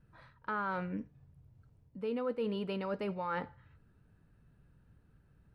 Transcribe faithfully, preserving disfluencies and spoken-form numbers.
Um, they know what they need. They know what they want.